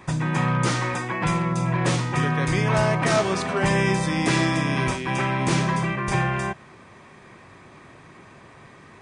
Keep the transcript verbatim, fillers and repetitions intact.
Looked at me like I was crazy.